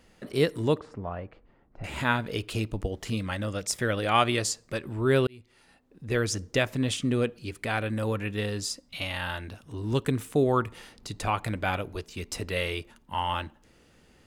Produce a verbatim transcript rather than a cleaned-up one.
it looks like to have a capable team. I know that's fairly obvious, but really there's a definition to it. You've got to know what it is, and looking forward to talking about it with you today on